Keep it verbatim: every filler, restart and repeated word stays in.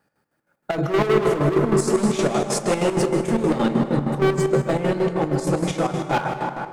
A girl with a wooden slingshot stands at the tree line and pulls the band on the slingshot back.